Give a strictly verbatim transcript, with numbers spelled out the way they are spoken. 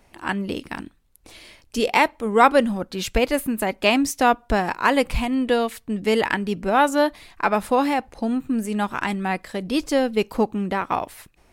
Anlegern. Die App Robinhood, die spätestens seit GameStop äh, alle kennen dürften, will an die Börse, aber vorher pumpen sie noch einmal Kredite. Wir gucken darauf.